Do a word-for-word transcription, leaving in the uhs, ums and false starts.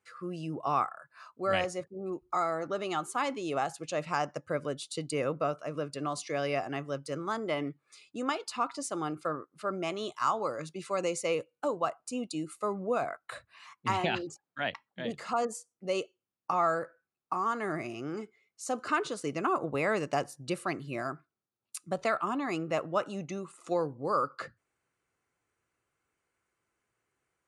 who you are. Whereas right. if you are living outside the U S, which I've had the privilege to do, both I've lived in Australia and I've lived in London, you might talk to someone for, for many hours before they say, oh, what do you do for work? And yeah, right, right. because they are honoring subconsciously, they're not aware that that's different here, but they're honoring that what you do for work